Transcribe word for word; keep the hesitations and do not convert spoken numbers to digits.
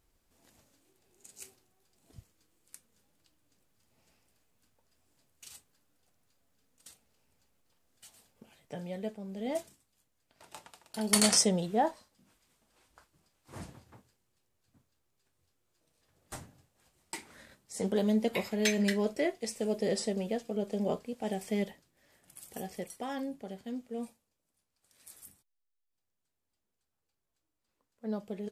Vale, también le pondré algunas semillas. Simplemente cogeré de mi bote, este bote de semillas, pues lo tengo aquí para hacer, para hacer pan, por ejemplo. Bueno, pues